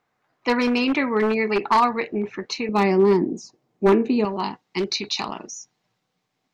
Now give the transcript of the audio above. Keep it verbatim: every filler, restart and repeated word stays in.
The remainder were nearly all written for two violins, one viola and two cellos.